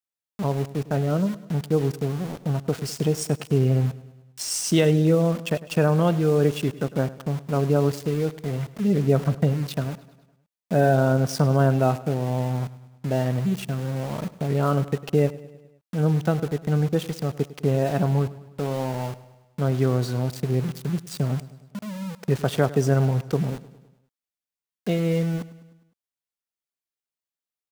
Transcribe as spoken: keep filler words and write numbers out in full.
ho avuto italiano, anch'io ho avuto una professoressa che sia io, cioè c'era un odio reciproco, ecco, la odiavo sia io che lei odiava me, diciamo. Eh, non sono mai andato bene, diciamo, a italiano perché, non tanto perché non mi piacesse, ma perché era molto noioso seguire le sue lezioni, che faceva pesare molto molto. E